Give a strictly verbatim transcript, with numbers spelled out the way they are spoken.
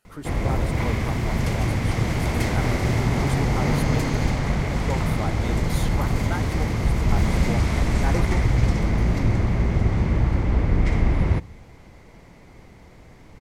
Crystal Palace World Cup one Crystal Palace made a dogfight, made a scrap. That is what Crystal Palace want. That is what